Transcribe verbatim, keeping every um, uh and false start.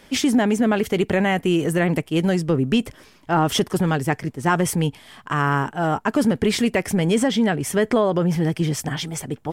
Išli sme, my sme mali vtedy prenajatý, zdravím, taký jednoizbový byt, všetko sme mali zakryté závesmi a ako sme prišli, tak sme nezažínali svetlo, lebo my sme takí, že snažíme sa byť